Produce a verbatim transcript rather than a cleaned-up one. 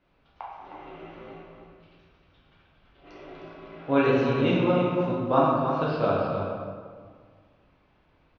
оля синельникова фуд банк сша